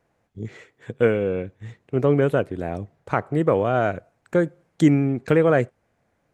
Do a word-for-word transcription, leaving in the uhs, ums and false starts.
เออมันต้องเนื้อสัตว์อยู่แล้วผักนี่แบบว่าก็กินเขาเรียกว่าอะไร